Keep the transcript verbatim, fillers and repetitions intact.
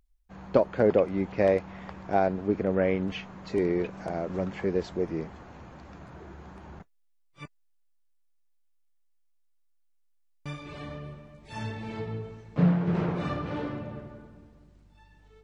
dot co dot U K, and we can arrange to uh, run through this with you.